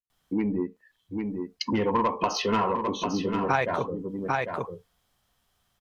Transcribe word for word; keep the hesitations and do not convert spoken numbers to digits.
quindi, quindi mi ero proprio appassionato a questo tipo di mercato, ah, ecco. tipo di mercato. Ah, ecco.